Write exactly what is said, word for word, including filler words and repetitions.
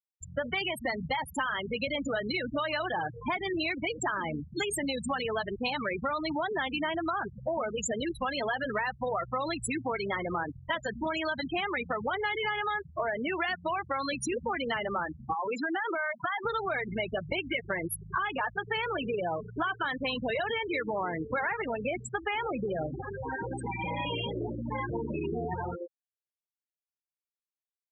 The biggest and best time to get into a new Toyota. Head in here big time. Lease a new twenty eleven Camry for only one hundred ninety-nine dollars a month. Or lease a new twenty eleven RAV four for only two hundred forty-nine dollars a month. That's a twenty eleven Camry for one hundred ninety-nine dollars a month or a new RAV four for only two hundred forty-nine dollars a month. Always remember, five little words make a big difference. I got the family deal. LaFontaine Toyota in Dearborn, where everyone gets the family deal.